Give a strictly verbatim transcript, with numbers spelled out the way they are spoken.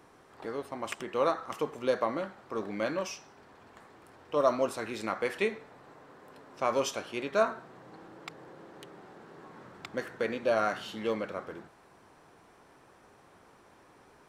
Και εδώ θα μας πει τώρα αυτό που βλέπαμε προηγουμένως. Τώρα μόλις αρχίζει να πέφτει, θα δώσει ταχύτητα μέχρι πενήντα χιλιόμετρα περίπου.